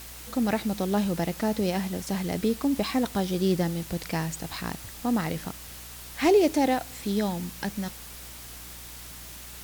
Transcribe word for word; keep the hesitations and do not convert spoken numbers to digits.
عليكم ورحمة الله وبركاته. يا أهلا وسهلا بكم في حلقة جديدة من بودكاست أبحاث ومعرفة. هل يا ترى في يوم أثناء